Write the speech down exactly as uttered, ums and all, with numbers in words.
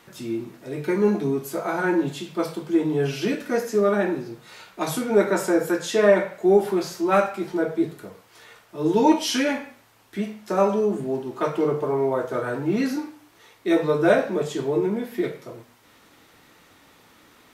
день рекомендуется ограничить поступление жидкости в организм. Особенно касается чая, кофе, сладких напитков. Лучше пить талую воду, которая промывает организм и обладает мочегонным эффектом.